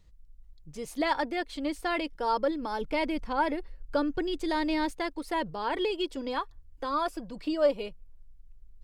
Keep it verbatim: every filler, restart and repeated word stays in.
जिसलै अध्यक्ष ने साढ़े काबल मालकै दे थाह्‌र कंपनी चलाने आस्तै कुसै बाह्‌रले गी चुनेआ तां अस दुखी होए हे।